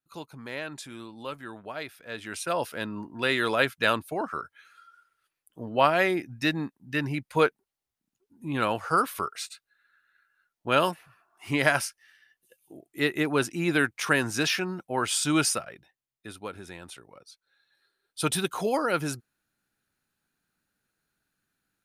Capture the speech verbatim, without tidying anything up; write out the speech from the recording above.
command to love your wife as yourself and lay your life down for her. Why didn't didn't he put, you know, her first? Well, he asked, it, it was either transition or suicide is what his answer was. So to the core of his